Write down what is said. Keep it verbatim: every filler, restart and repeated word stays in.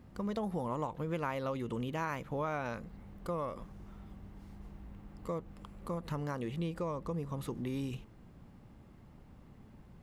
ก็ไม่ต้องห่วงเราหรอกไม่เป็นไรเราอยู่ตรงนี้ได้เพราะว่าก็ก็ก็ทำงานอยู่ที่นี่ก็ก็มีความสุขดี